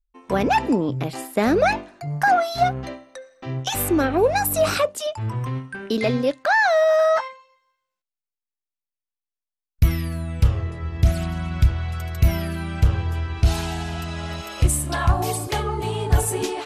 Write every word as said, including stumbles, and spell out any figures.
ونبني أجساماً قوية. اسمعوا نصيحتي. إلى اللقاء.